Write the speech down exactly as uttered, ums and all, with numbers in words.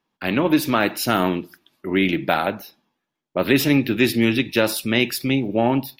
I know this might sound really bad, but listening to this music just makes me want